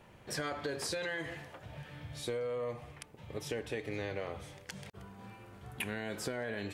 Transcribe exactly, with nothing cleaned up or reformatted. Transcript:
Top dead center, so let's start taking that off. Alright, sorry I didn't